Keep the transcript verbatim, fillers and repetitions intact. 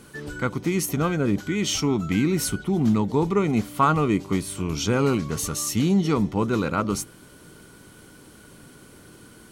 Kako ti isti novinari pišu, bili su tu mnogobrojni fanovi koji su želeli da sa Sinđom podele radost